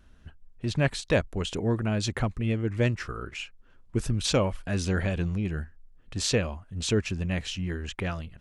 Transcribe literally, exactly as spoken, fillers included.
His next step was to organize a company of adventurers, with himself as their head and leader, to sail in search of the next year's galleon.